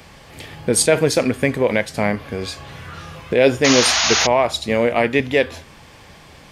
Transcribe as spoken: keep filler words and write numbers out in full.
That's definitely something to think about next time, because the other thing was the cost. You know, I did get